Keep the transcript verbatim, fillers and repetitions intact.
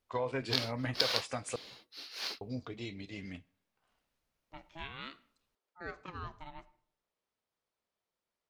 cose generalmente abbastanza... Comunque dimmi, dimmi. Perché queste volte non è